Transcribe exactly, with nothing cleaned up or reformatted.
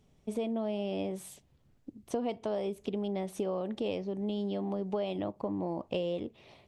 Ese no es sujeto de discriminación, que es un niño muy bueno como él,